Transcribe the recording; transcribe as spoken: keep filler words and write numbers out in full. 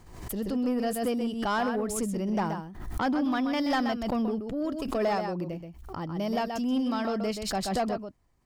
ಹಸಿರು ತುಂಬಿದ ರಸ್ತೆಯಲ್ಲಿ ಕಾರ್ ಓಡಿಸಿದ್ರಿಂದ ಅದು ಮಣ್ಣೆಲ್ಲ ಮೆತ್ಕೊಂಡು ಪೂರ್ತಿ ಕೊಳೆ ಆಗೋಗಿದೆ. ಅದನ್ನೆಲ್ಲ ಕ್ಲೀನ್ ಮಾಡೋದೆಷ್ಟು ಕಷ್ಟ ಗೊತ್ತಾ?